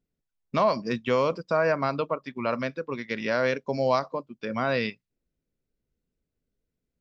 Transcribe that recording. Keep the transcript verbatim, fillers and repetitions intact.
No, eh, yo te estaba llamando particularmente porque quería ver cómo vas con tu tema de,